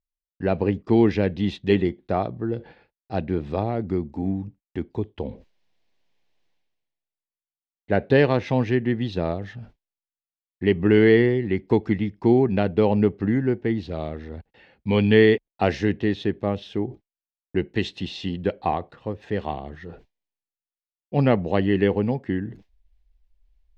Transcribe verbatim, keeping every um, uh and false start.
L'abricot jadis délectable a de vagues goûts de coton. La terre a changé de visage. Les bleuets, les coquelicots n'adornent plus le paysage. Monet a jeté ses pinceaux. Le pesticide âcre fait rage. On a broyé les renoncules.